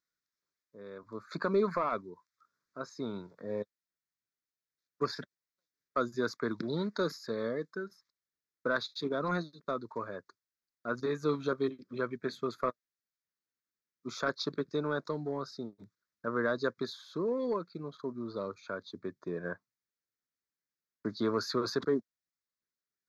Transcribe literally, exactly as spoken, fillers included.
É, fica meio vago. Assim, é, você fazer as perguntas certas para chegar num resultado correto. Às vezes eu já vi, já vi pessoas falando o chat G P T não é tão bom assim. Na verdade, é a pessoa que não soube usar o chat G P T, né? Porque se você,